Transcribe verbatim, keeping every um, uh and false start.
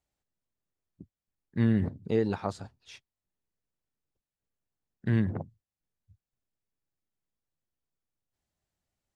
امم ايه اللي حصل؟ امم